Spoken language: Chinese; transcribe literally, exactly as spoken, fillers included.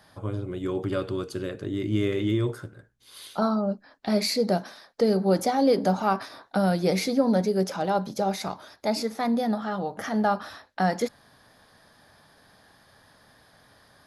或者什么油比较多之类的，也也也有可能。哦，哎，是的，对，我家里的话，呃，也是用的这个调料比较少，但是饭店的话，我看到。